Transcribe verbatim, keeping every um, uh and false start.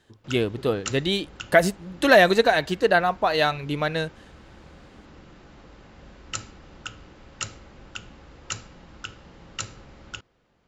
Ya, yeah, betul. Jadi kat situ, itulah yang aku cakap, kita dah nampak yang di mana